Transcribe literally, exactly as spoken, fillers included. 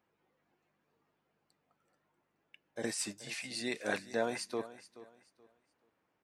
Elle s'est diffusée à d'Aristote.